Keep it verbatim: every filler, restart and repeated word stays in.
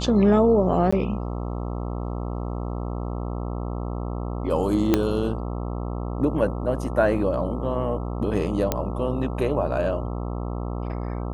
Sừng lâu rồi. Rồi uh, lúc mà nó chia tay rồi ổng có biểu hiện gì không? Ổng có níu kéo bà lại không?